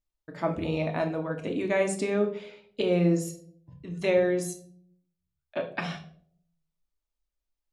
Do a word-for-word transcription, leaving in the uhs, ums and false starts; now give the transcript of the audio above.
company and the work that you guys do is there's uh,